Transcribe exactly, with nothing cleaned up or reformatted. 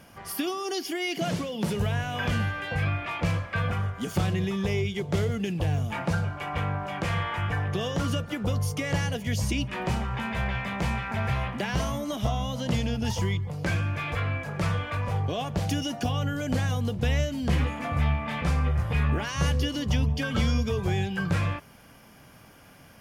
Soon as three o'clock rolls around, you finally lay your burden down. Close up your books, get out of your seat, down the halls and into the street, up to the corner and round the bend, right to the juke joint you go in.